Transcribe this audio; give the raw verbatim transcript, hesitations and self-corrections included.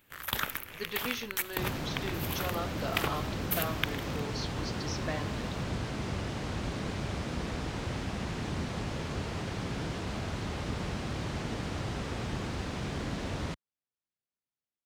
The division moved to Jalandhar after the boundary force was disbanded.